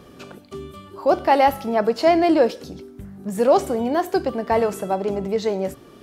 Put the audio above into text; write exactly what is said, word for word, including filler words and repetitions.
Ход коляски необычайно легкий. Взрослый не наступит на колеса во время движения.